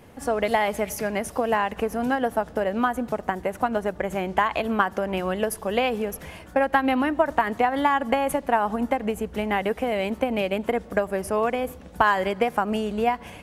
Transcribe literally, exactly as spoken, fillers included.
Sobre la deserción escolar, que es uno de los factores más importantes cuando se presenta el matoneo en los colegios, pero también muy importante hablar de ese trabajo interdisciplinario que deben tener entre profesores, padres de familia